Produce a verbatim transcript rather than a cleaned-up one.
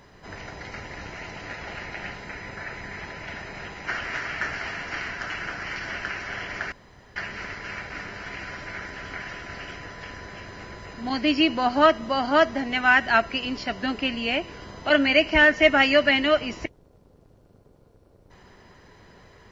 मोदी जी, बहुत बहुत धन्यवाद आपके इन शब्दों के लिए। और मेरे ख्याल से भाइयों बहनों, इससे